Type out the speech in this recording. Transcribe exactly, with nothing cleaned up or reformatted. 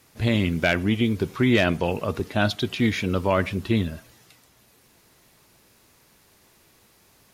campaign by reading the preamble of the Constitution of Argentina.